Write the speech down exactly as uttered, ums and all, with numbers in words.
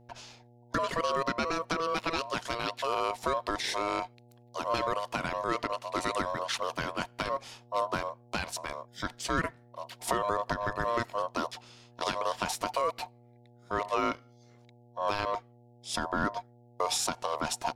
Amikor erőbe bementem, én nekem egyetlen egy fontos ilyen memoríterem volt, amit így az agyamban ismételgettem minden percben ötször. Fölmondtam magamnak, mint egy, egy emlékeztetőt, hogy nem szabad összetéveszthetni